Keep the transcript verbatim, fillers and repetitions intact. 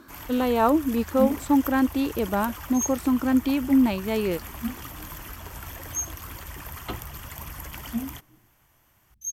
खोलायाव बिखौ संक्रान्ति एबा मकर संक्रान्ति बुंनाय जायो।